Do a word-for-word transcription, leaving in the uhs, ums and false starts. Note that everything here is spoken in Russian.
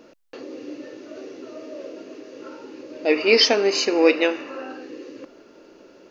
афиша на сегодня